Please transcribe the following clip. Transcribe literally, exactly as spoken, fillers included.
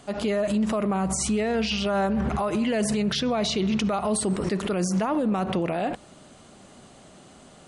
Takie informacje, że o ile zwiększyła się liczba osób, tych, które zdały maturę,